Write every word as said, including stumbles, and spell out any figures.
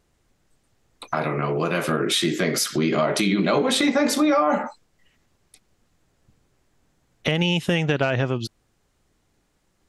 I don't know, whatever she thinks we are. Do you know what she thinks we are? Anything that I have observed